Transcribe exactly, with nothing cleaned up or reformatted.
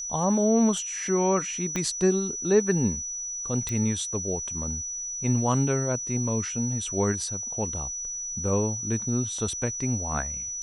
I'm almost sure she be still living," continues the waterman, in wonder at the emotion his words have called up, though little suspecting why.